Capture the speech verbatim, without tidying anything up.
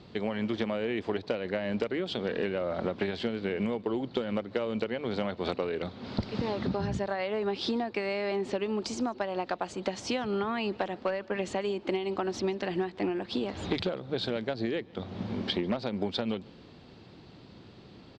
Como la industria maderera y forestal acá en Entre Ríos, la, la apreciación de nuevo producto en el mercado entrerriano que se llama Esposerradero. Este Esposerradero imagino que deben servir muchísimo para la capacitación, ¿no? Y para poder progresar y tener en conocimiento las nuevas tecnologías. Y claro, es el alcance directo, sí, más impulsando